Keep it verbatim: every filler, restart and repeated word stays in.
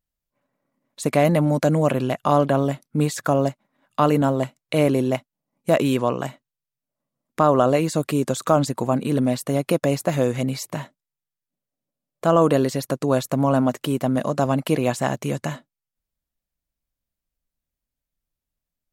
Sekä ennen muuta nuorille Aldalle, Miskalle, Alinalle, Eelille ja Iivolle. Paulalle iso kiitos kansikuvan ilmeestä ja kepeistä höyhenistä. Taloudellisesta tuesta molemmat kiitämme Otavan kirjasäätiötä.